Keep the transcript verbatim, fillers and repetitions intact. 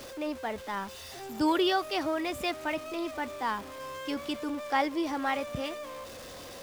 नहीं पड़ता, दूरियों के होने से फर्क नहीं पड़ता, क्योंकि तुम कल भी हमारे थे